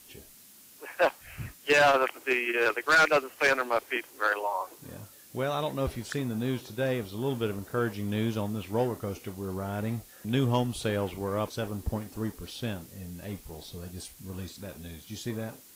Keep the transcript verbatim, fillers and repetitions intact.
Yeah, the the, uh, the ground doesn't stay under my feet for very long. Yeah. Well, I don't know if you've seen the news today. It was a little bit of encouraging news on this roller coaster we're riding. New home sales were up seven point three percent in April, so they just released that news. Did you see that?